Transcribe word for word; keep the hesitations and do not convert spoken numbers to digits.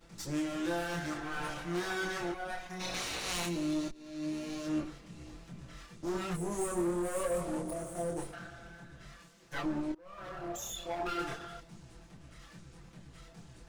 بسم الله الرحمن الرحيم قل هو الله أحد الله الصمد